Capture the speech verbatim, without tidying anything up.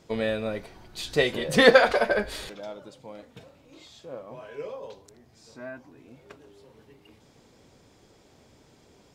Oh man, like, just take it. It out at this point. So, sadly.